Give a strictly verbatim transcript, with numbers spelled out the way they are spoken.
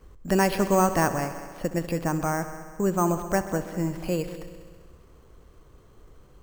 Then I shall go out that way, said Mister Dunbar, who was almost breathless in his haste.